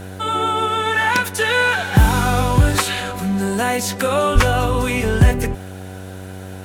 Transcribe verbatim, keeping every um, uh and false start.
After hours, when the lights go low, we let the